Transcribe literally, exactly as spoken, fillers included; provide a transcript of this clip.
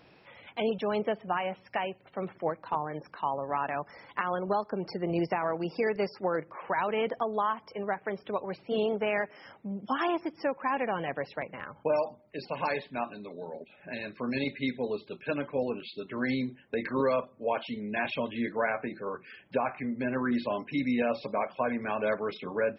And he joins us via Skype from Fort Collins, Colorado. Alan, welcome to the NewsHour. We hear this word crowded a lot in reference to what we're seeing there. Why is it so crowded on Everest right now? Well, it's the highest mountain in the world. And for many people, it's the pinnacle, it's the dream. They grew up watching National Geographic or documentaries on P B S about climbing Mount Everest or read